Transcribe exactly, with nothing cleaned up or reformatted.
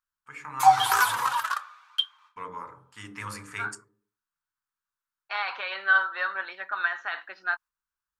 Apaixonado por agora. Que tem os enfeites. É, que aí em novembro ali já começa a época de Natal.